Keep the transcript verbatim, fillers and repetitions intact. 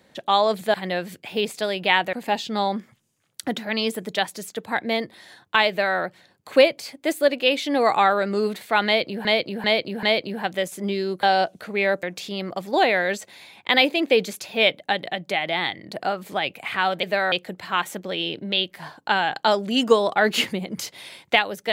All of the kind of hastily gathered professional attorneys at the Justice Department either quit this litigation or are removed from it. You have it, you have it, you have it. You have this new uh, career team of lawyers. And I think they just hit a, a dead end of like how they, they could possibly make uh, a legal argument that was going